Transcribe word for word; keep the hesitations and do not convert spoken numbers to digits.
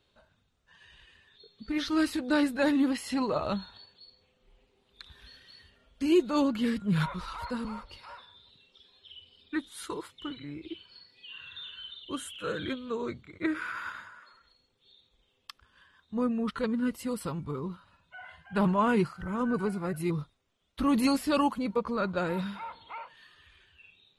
Пришла сюда из дальнего села. Три долгих дня была в дороге. Лицо в пыли. Устали ноги. Мой муж каменотесом был. Дома и храмы возводил. Трудился, рук не покладая.